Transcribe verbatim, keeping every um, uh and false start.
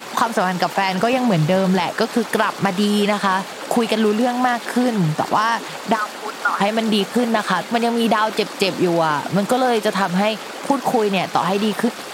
ความสัมพันธ์กับแฟนก็ยังเหมือนเดิมแหละก็คือกลับมาดีนะคะคุยกันรู้เรื่องมากขึ้นแต่ว่าดาวพุธต่อให้มันดีขึ้นนะคะมันยังมีดาวเจ็บๆอยู่อ่ะมันก็เลยจะทำให้พูดคุยเนี่ยต่อให้ดีขึ้น